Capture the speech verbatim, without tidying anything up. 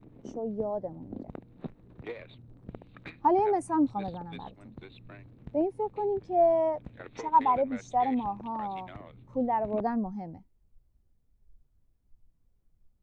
شو یادمون میره. حالا یه مثال میخوام بزنم براتون. به این فکر کنین که چقدر برای بیشتر ماها پول در آوردن مهمه.